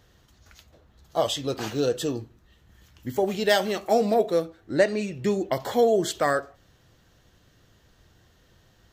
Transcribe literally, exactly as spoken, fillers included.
Oh, she looking good too. Before we get out here on Mocha, let me do a cold start.